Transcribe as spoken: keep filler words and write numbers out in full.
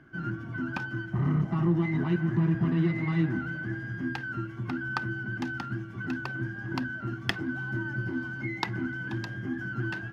pertarungan lain daripada yang lain.